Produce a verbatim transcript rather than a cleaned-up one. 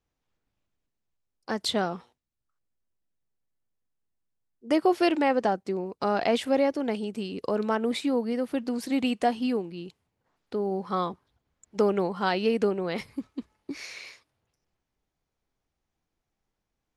अच्छा, देखो फिर मैं बताती हूँ, अ, ऐश्वर्या तो नहीं थी और मानुषी होगी तो फिर दूसरी रीता ही होंगी। तो हाँ, दोनों, हाँ यही दोनों हैं।